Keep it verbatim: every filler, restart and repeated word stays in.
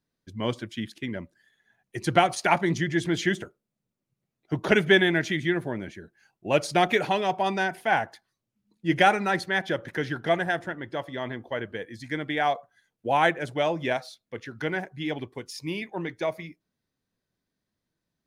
most of Chiefs Kingdom. It's about stopping Juju Smith-Schuster, who could have been in a Chiefs uniform this year. Let's not get hung up on that fact. You got a nice matchup because you're going to have Trent McDuffie on him quite a bit. Is he going to be out wide as well? Yes, but you're going to be able to put Snead or McDuffie